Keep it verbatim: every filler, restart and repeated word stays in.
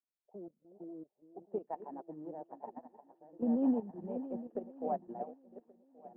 ku- kupekakana kumira zvakanaka inini ndine especially life